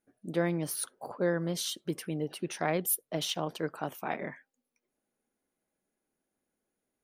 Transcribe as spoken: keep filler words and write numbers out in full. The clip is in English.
During a skirmish between the two tribes, a shelter caught fire.